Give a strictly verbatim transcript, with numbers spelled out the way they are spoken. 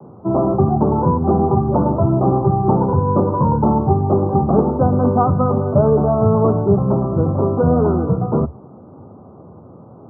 Top of Perryville would give me such a thrill.